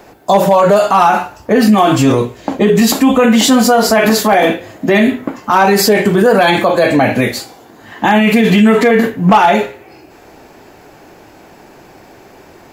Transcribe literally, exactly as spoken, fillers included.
of order R is non-zero. If these two conditions are satisfied, then R is said to be the rank of that matrix, and it is denoted by